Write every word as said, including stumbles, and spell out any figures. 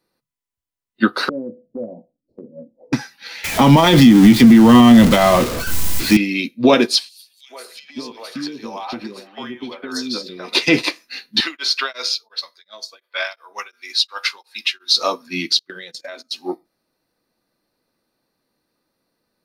your current, well, on my view, you can be wrong about the what it's what it feels like physiologically for you, whether it's you know, cake due to stress or something else like that, or what are the structural features of the experience as it's